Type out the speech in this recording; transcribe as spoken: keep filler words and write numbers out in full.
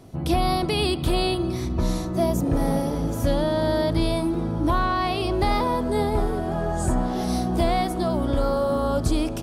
Can't be king, there's method in my madness. There's no logic